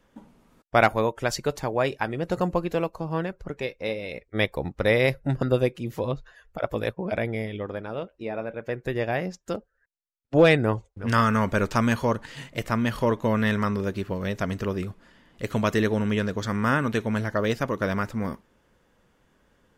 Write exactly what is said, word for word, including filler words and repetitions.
Para juegos clásicos está guay. A mí me toca un poquito los cojones porque eh, me compré un mando de Xbox para poder jugar en el ordenador y ahora de repente llega esto. Bueno. No, no, no pero estás mejor, estás mejor con el mando de Xbox, ¿eh? También te lo digo. Es compatible con un millón de cosas más, no te comes la cabeza porque además estamos...